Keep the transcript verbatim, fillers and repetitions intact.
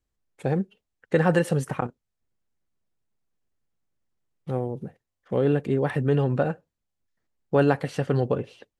فاهم؟ كان حد لسه مستحمى. اه والله. فاقول لك ايه، واحد منهم بقى ولع كشاف الموبايل.